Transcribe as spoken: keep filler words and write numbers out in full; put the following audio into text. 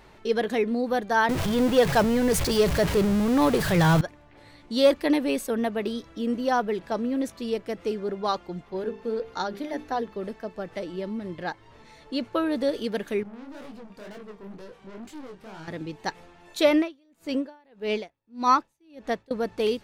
இவர்கள் மூவர்தான் இந்திய கம்யூனிஸ்ட் இயக்கத்தின் முன்னோடிகளாவர். ஏற்கனவே சொன்னபடி இந்தியாவில் கம்யூனிஸ்ட் இயக்கத்தை உருவாக்கும் பொறுப்பு அகிலத்தால் கொடுக்கப்பட்ட எம் என்றார். இப்பொழுது இவர்கள் மூவரையும் தொடர்பு கொண்டு ஒன்று வைக்க ஆரம்பித்தார். சென்னையில் சிங்காரவேலர் மார்க்சிய தத்துவத்தை